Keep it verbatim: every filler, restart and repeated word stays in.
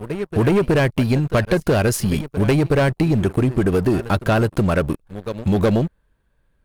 உடைய பிராட்டியின் பட்டத்து அரசியை உடைய பிராட்டி என்று குறிப்பிடுவது அக்காலத்து மரபு. முகமும்